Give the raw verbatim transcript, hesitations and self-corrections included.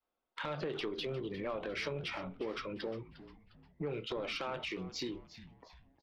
它在酒精饮料的生产过程中用作杀菌剂。